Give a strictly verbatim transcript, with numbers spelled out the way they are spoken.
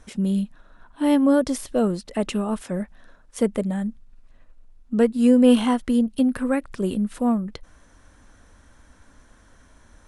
With me, I am well disposed at your offer," said the nun. "But you may have been incorrectly informed.